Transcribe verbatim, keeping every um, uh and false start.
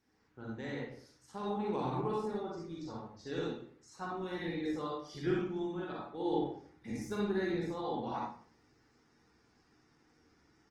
그런데 사울이 왕으로 세워지기 전, 즉 사무엘에게서 기름 부음을 받고 백성들에게서 왕